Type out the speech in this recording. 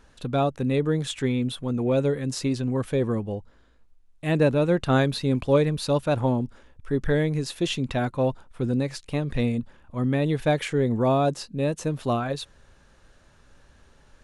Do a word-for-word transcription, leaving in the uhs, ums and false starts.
about the neighboring streams when the weather and season were favorable, and at other times he employed himself at home preparing his fishing tackle for the next campaign or manufacturing rods, nets, and flies.